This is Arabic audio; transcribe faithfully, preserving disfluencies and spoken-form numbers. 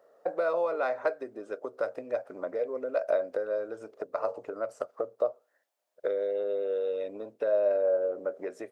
بقى هو اللي هيحدد اذا كنت هتنجح في المجال ولا لا. انت لازم تبقى حاطط لنفسك خطة، آه، ان انت ما تجازفش